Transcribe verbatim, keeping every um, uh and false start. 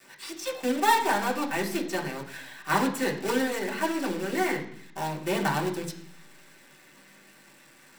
굳이 공부하지 않아도 알 수 있잖아요. 아무튼 오늘 하루 정도는 어, 내 마음이 좀